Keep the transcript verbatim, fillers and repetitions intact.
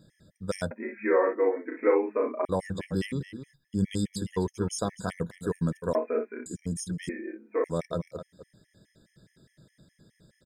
that if you are going to close a large deal, you need to go through some kind of procurement process. It needs to be sort of a, a,